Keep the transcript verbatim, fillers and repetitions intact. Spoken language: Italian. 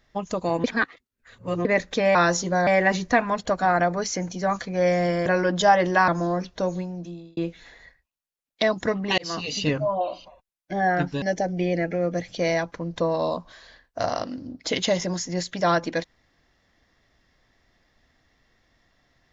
molto comoda, perché ah, si va- eh, la città è molto cara, poi ho sentito anche che per alloggiare là molto, quindi è un Eh problema, sì, sì, è però eh, è vero. andata bene proprio perché appunto ehm, cioè, cioè, siamo stati ospitati per